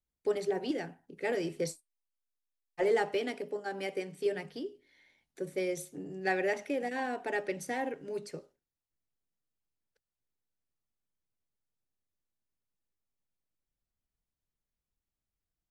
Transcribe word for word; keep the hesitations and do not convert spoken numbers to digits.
pones la vida. Y claro, dices, ¿vale la pena que ponga mi atención aquí? Entonces, la verdad es que da para pensar mucho.